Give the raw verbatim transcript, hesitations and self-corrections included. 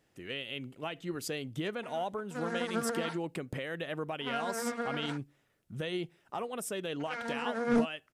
And like you were saying, given Auburn's remaining schedule compared to everybody else, I mean, they, I don't want to say they lucked out, but